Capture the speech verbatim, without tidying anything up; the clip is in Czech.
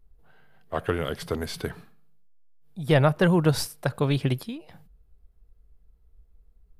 náklady na externisty. Je na trhu dost takových lidí?